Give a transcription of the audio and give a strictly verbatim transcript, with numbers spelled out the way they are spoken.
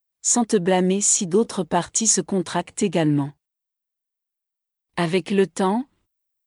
sans te blâmer si d'autres parties se contractent également. Avec le temps,